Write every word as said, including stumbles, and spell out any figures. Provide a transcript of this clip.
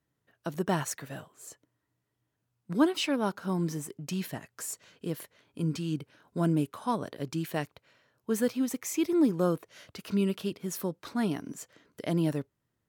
of the Baskervilles. One of Sherlock Holmes's defects, if indeed one may call it a defect, was that he was exceedingly loath to communicate his full plans to any other